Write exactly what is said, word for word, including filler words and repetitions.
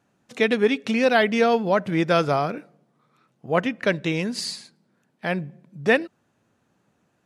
Get a very clear idea of what Vedas are, what it contains, and then